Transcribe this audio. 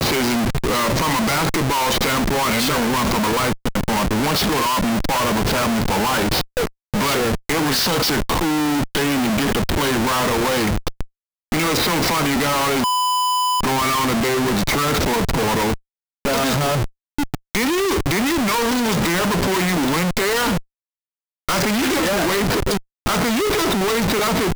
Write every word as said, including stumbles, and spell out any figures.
uh, from a basketball standpoint and number one from a life standpoint. But once you go to Auburn, you're part of a family for life. But it was such a cool thing to get to play right away. You know, it's so funny. You got all this going on today with the transfer portal. Uh-huh. Did you did you know who was there before you went there? I said you just yeah. wasted. I said you just wasted. I said